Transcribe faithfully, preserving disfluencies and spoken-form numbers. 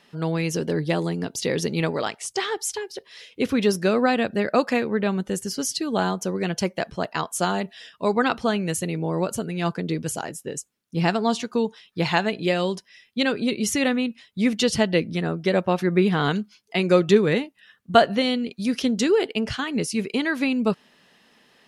noise or they're yelling upstairs and, you know, we're like, stop, stop, stop. If we just go right up there, okay, we're done with this. This was too loud. So we're going to take that play outside, or we're not playing this anymore. What's something y'all can do besides this? You haven't lost your cool. You haven't yelled. You know, you, you see what I mean? You've just had to, you know, get up off your behind and go do it. But then you can do it in kindness. You've intervened before.